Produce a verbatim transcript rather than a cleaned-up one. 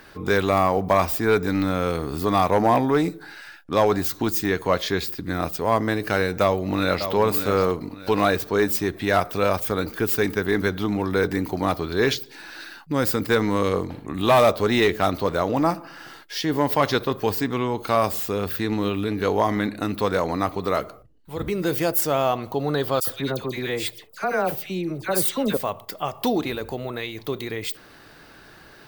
de la o balastiră din zona Romanului, la o discuție cu acești minați oameni care dau mână de ajutor să pună la dispoziție piatră astfel încât să intervenim pe drumurile din Comunatul Drești. Noi suntem la datorie ca întotdeauna și vom face tot posibilul ca să fim lângă oameni întotdeauna cu drag. Vorbind de viața comunei Vaslui Todirești, care ar fi, care sunt de fapt aturile comunei Todirești?